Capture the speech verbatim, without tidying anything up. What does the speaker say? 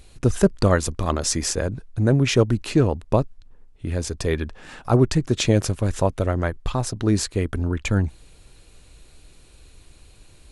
"The Thipdar is upon us," he said, "and then we shall be killed, but—" he hesitated. "I would take the chance if I thought that I might possibly escape and return